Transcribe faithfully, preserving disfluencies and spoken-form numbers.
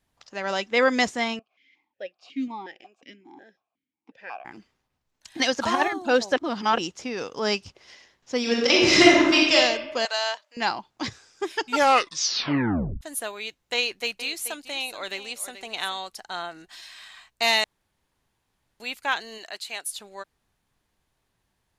So they were like, they were missing like two lines in the, the pattern. And it was a pattern oh. posted on Hanabi too. Like, so you would think it would be good, but uh, no. Yeah. And so where you, they, they do they, something, they do something or they leave or something they leave out. Um, and we've gotten a chance to work